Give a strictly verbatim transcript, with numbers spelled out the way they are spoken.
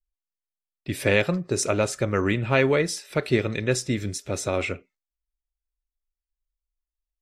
Die Fähren des Alaska Marine Highways verkehren in der Stevens Passage.